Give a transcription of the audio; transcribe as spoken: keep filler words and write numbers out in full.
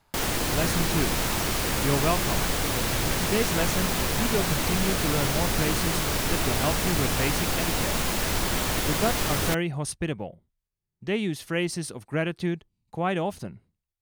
Lesson two. You're welcome. In today's lesson, we will continue to learn more phrases that will help you with basic etiquette. The Dutch are very hospitable. They use phrases of gratitude quite often.